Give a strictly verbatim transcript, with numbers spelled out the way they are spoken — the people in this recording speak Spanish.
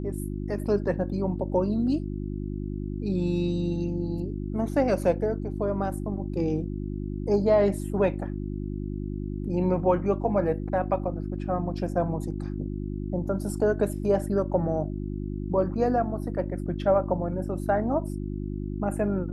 es esta alternativa un poco indie. Y no sé, o sea, creo que fue más como que ella es sueca. Y me volvió como la etapa cuando escuchaba mucho esa música. Entonces creo que sí ha sido como... Volví a la música que escuchaba como en esos años, más en